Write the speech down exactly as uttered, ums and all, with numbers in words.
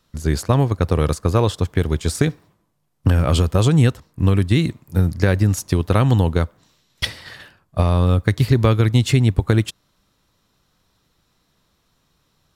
за Исламова, которая рассказала, что в первые часы ажиотажа нет, но людей для одиннадцати утра много. Каких-либо ограничений по количеству